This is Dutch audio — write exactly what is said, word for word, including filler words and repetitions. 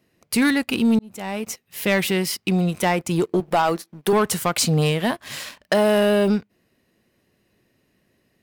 natuurlijke immuniteit versus immuniteit die je opbouwt door te vaccineren. Um,